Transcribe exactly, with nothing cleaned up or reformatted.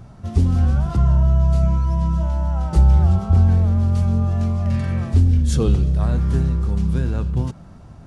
Soltate con vela buona.